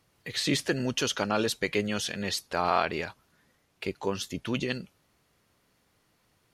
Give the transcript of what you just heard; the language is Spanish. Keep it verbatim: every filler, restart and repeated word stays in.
Existen muchos canales pequeños en esta área, que constituyen